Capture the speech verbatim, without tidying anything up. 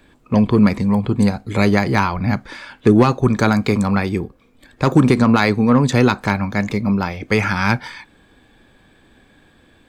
ลงทุนหมายถึงลงทุนระยะยาวนะครับหรือว่าคุณกำลังเก็งกำไรอยู่ถ้าคุณเก็งกำไรคุณก็ต้องใช้หลักการของการเก็งกำไรไปหา